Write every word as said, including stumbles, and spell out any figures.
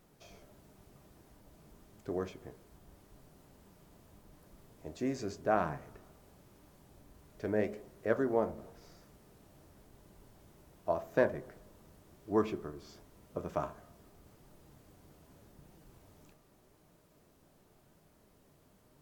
to worship him. And Jesus died to make every one of us authentic worshipers of the Father.